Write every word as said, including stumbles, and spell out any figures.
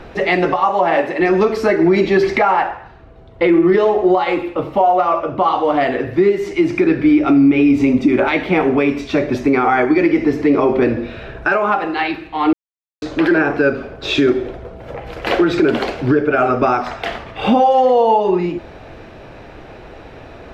and the bobbleheads, and it looks like we just got a real life Fallout bobblehead. This is gonna be amazing, dude. I can't wait to check this thing out. All right, we gotta get this thing open. I don't have a knife on me. We're gonna have to shoot. We're just gonna rip it out of the box. Holy